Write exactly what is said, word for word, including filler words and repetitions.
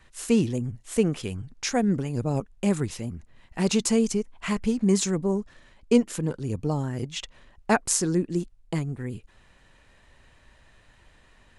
feeling, thinking, trembling about everything, agitated, happy, miserable, infinitely obliged, absolutely angry.